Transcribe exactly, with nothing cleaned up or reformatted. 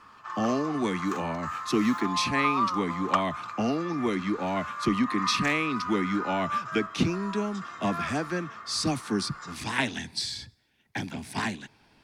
Own where you are so you can change where you are. Own where you are so you can change where you are. The kingdom of heaven suffers violence, and the violent